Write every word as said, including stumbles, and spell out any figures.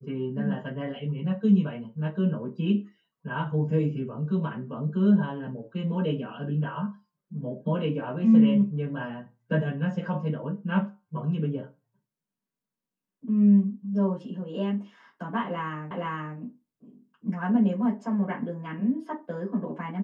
Thì nên là thành ra là em nghĩ nó cứ như vậy nè, nó cứ nội chiến. Đó, Houthi thì vẫn cứ mạnh, vẫn cứ ha, là một cái mối đe dọa ở Biển Đỏ, một mối đe dọa với Israel, Ừm, nhưng mà tình hình nó sẽ không thay đổi, nó vẫn như bây giờ. ừm, rồi chị hiểu ý em. Tóm lại là là nói mà nếu mà trong một đoạn đường ngắn sắp tới khoảng độ vài năm